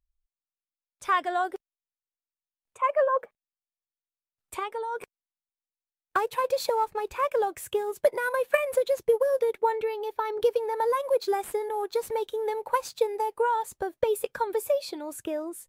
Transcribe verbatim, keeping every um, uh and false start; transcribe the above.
Tagalog. Tagalog. Tagalog. I tried to show off my Tagalog skills, but now my friends are just bewildered, wondering if I'm giving them a language lesson or just making them question their grasp of basic conversational skills.